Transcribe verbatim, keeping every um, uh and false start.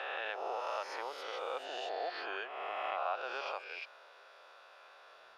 Evaluation öffentlichen Schulen, private Wirtschaft.